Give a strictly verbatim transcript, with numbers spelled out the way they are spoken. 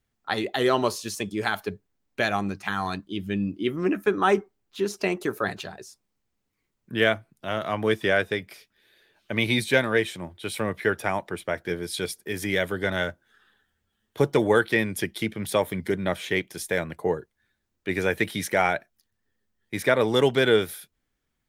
I, I almost just think you have to bet on the talent, even, even if it might just tank your franchise. Yeah, uh, I'm with you. I think, I mean, he's generational just from a pure talent perspective. It's just, is he ever going to put the work in to keep himself in good enough shape to stay on the court? Because I think he's got, he's got a little bit of